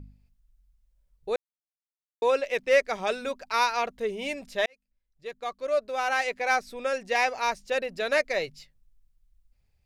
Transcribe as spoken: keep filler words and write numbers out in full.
ओल एतेक हल्लुक आ अर्थहीन छैक जे ककरो द्वारा एकरा सुनल जायब आश्चर्यजनक अछि।